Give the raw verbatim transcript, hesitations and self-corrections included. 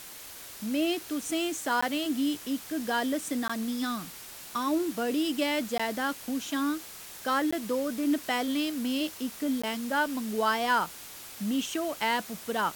में तुसें सारें गी इक गल्ल सनान्नी आं अ'ऊं बड़ी गै जैदा खुश आं कल दो दिन पैह्‌लें में इक लैंह्गा मंगवाया मीशो ऐप उप्परा